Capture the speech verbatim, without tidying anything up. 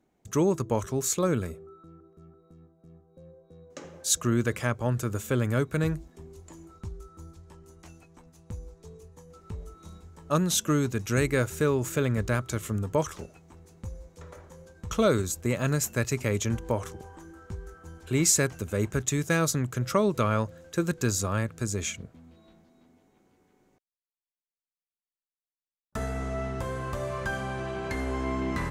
Draw the bottle slowly. Screw the cap onto the filling opening. Unscrew the Draeger fill filling adapter from the bottle. Close the anesthetic agent bottle. Please set the Vapor two thousand control dial to the desired position.